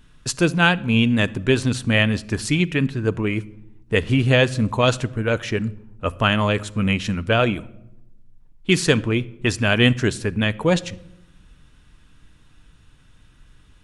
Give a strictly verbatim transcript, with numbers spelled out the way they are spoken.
This does not mean that the businessman is deceived into the belief that he has in cost of production a final explanation of value. He simply is not interested in that question.